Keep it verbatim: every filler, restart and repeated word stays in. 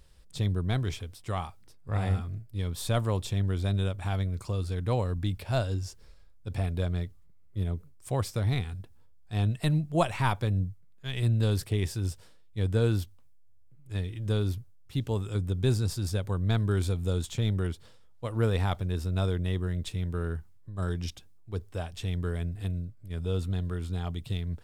chamber memberships dropped. Right. Um, you know, several chambers ended up having to close their door because the pandemic, you know, forced their hand. And and what happened in those cases, you know, those uh, those people, the businesses that were members of those chambers, what really happened is another neighboring chamber merged with that chamber, and and you know those members now became